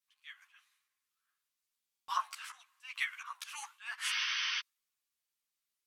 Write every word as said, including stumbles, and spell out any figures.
Gud. Och han trodde, Gud, han trodde...